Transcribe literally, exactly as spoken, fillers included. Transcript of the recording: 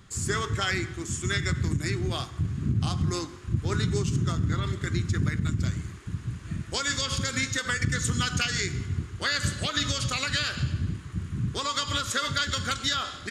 सेवकाई को सुनेगा तो नहीं हुआ। आप लोग होली गोस्ट का गरम के नीचे बैठना चाहिए, होली गोस्ट के नीचे बैठ के सुनना चाहिए। होली गोस्ट अलग है, वो लोग अपने सेवकाई को कर दिया।